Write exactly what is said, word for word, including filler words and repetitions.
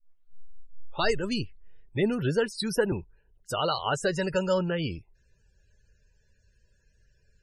Hi Ravi, నేను results చూశాను. చాలా ఆశాజనకంగా ఉన్నాయి.